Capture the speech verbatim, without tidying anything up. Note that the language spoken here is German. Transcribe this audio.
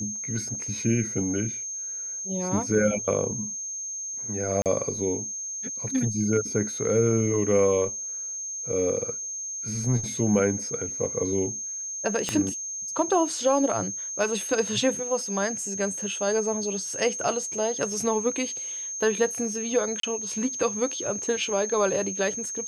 gewissen Klischee, finde ich. Sind Ja. sehr, ähm, ja, also oft sind sie sehr sexuell oder äh, es ist nicht so meins einfach. Also, Aber ich finde, mh, es kommt auch aufs Genre an. Also ich, ver- ich verstehe, auf jeden Fall, was du meinst, diese ganzen Til Schweiger-Sachen, so, das ist echt alles gleich. Also es ist noch wirklich, da habe ich letztens ein Video angeschaut, das liegt auch wirklich an Til Schweiger, weil er die gleichen Skripts